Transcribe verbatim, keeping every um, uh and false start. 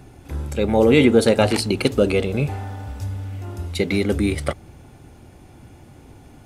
Tremolonya juga saya kasih sedikit bagian ini, jadi lebih ter